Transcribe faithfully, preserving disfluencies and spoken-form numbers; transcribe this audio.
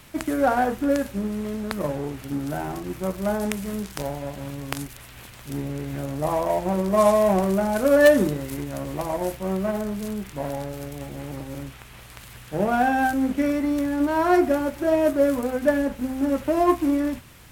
Make your eyes glisten in the Rosen Lounge of Lanigan's Falls. Yeah, law, law, la-da-lay, yeah, law for Lanigan's Falls. When Katie and I got there, they were dancing the polka.